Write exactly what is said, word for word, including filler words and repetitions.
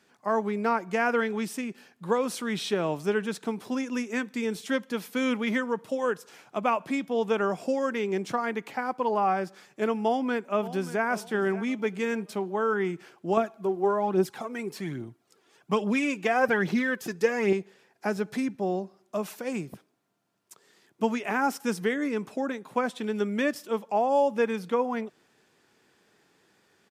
are we not gathering? We see grocery shelves that are just completely empty and stripped of food. We hear reports about people that are hoarding and trying to capitalize in a moment of moment disaster, of and we begin to worry what the world is coming to. But we gather here today as a people of faith. But we ask this very important question in the midst of all that is going on.